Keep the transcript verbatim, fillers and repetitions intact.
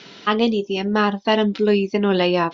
Angen iddi ymarfer am flwyddyn o leiaf.